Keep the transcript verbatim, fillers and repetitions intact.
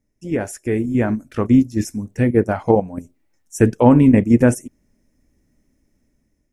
Scias, ke iam troviĝis multege da homoj, sed oni ne vidas ilin.